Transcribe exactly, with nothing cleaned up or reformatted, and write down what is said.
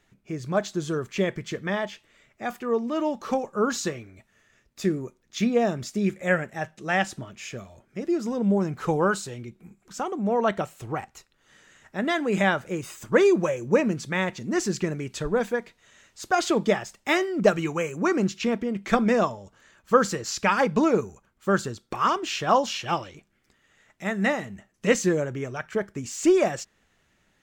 his much-deserved championship match after a little coercing to G M Steve Aron at last month's show. Maybe it was a little more than coercing. It sounded more like a threat. And then we have a three-way women's match, and this is going to be terrific. Special guest, N W A Women's Champion Camille versus Sky Blue versus Bombshell Shelly. And then, this is going to be electric, the C S